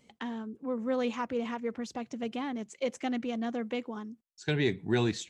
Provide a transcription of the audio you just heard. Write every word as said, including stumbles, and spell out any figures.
Um, we're really happy to have your perspective again. It's it's going to be another big one. It's going to be a really